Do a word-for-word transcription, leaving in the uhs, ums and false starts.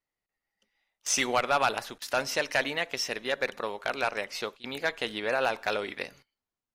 S'hi guardava la substància alcalina que servia per provocar la reacció química que allibera l'alcaloide.